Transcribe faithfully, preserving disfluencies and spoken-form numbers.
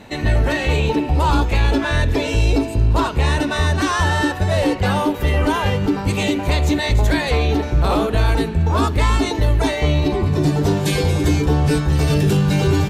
In the rain, walk out of my dreams, walk out of my life. If it don't feel right, you can catch your next train. Oh darling, walk out in the rain.